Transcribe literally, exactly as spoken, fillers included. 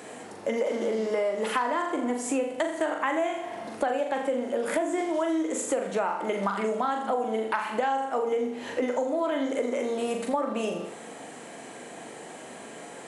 الحالات النفسية تأثر على طريقة الخزن والاسترجاع للمعلومات أو للأحداث أو للأمور اللي تمر بيه.